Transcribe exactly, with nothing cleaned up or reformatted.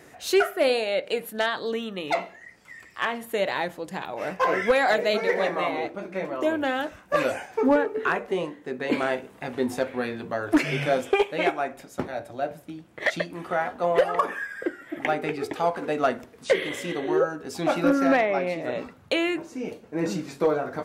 She said it's not leaning. I said Eiffel Tower. Where are they doing that? Put the camera on. They're not. Look, what? I think that they might have been separated at birth because they got like some kind of telepathy, cheating crap going on. Like they just talking. They like she can see the word as soon as she looks at it. Like she's like, I see it, and then she just throws out a couple.